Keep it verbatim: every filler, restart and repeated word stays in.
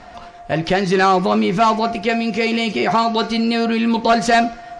الكنز الأعظم إفاضتك منك إليك إحاضة النور المطلسم